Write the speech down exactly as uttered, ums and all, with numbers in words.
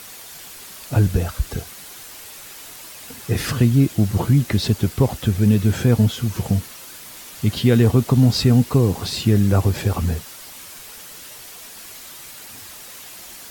Alberte, effrayée au bruit que cette porte venait de faire en s'ouvrant, et qui allait recommencer encore si elle la refermait.